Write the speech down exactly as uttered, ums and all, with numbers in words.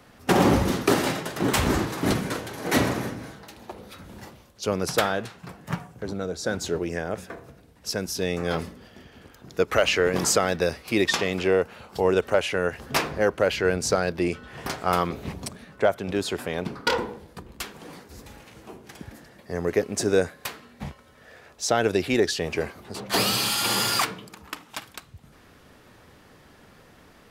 So on the side, there's another sensor we have, sensing um, the pressure inside the heat exchanger or the pressure, air pressure inside the um, draft inducer fan. And we're getting to the side of the heat exchanger.